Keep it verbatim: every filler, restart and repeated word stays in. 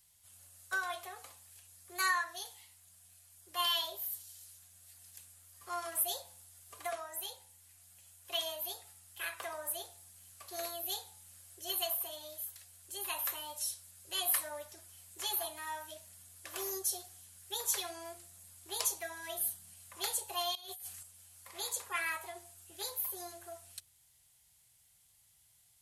oito, nove, dez, onze, doze, treze, quatorze, quinze, dezesseis, dezessete, dezoito, dezenove, vinte, vinte e um, vinte e dois, vinte e três, vinte e quatro, vinte e cinco,